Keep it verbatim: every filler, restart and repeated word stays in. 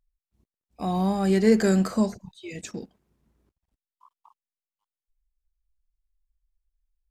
哦，也得跟客户接触。